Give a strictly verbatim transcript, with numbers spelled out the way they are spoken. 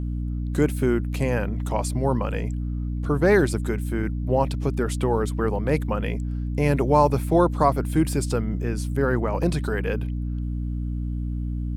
Good food can cost more money. Purveyors of good food want to put their stores where they'll make money, and while the for-profit food system is very well integrated,